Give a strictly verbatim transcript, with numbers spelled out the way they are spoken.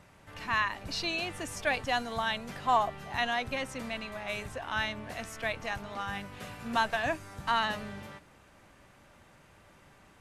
Kat, she is a straight down the line cop, and I guess in many ways I'm a straight down the line mother. Um,